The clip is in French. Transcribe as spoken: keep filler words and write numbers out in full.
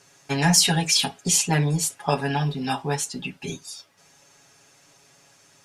Une insurrection islamiste provenant du nord-ouest du pays.